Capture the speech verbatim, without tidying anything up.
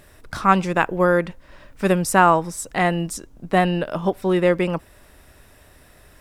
conjure that word for themselves, and then hopefully they're being a